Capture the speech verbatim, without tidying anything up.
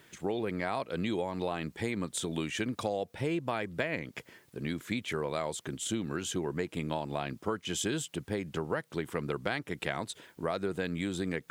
It's rolling out a new online payment solution called Pay by Bank. The new feature allows consumers who are making online purchases to pay directly from their bank accounts rather than using a